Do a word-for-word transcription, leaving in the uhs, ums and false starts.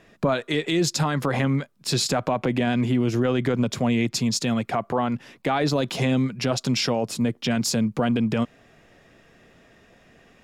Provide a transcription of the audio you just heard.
but it is time for him to step up again. He was really good in the twenty eighteen Stanley Cup run. Guys like him, Justin Schultz, Nick Jensen, Brendan Dillon,